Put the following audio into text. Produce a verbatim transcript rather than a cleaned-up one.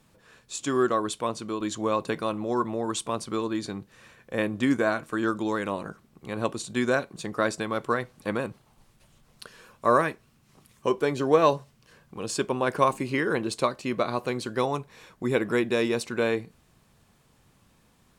steward our responsibilities well, take on more and more responsibilities, and, and do that for your glory and honor. And help us to do that. It's in Christ's name I pray. Amen. All right. Hope things are well. I'm going to sip on my coffee here and just talk to you about how things are going. We had a great day yesterday.